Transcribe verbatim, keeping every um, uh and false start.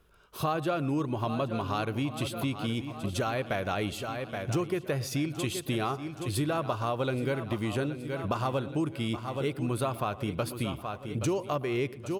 خواجہ نور محمد مہاروی چشتی کی جائے پیدائش جو کہ تحصیل چشتیاں ضلع بہاولنگر ڈویژن بہاولپور کی ایک مضافاتی بستی جو اب ایک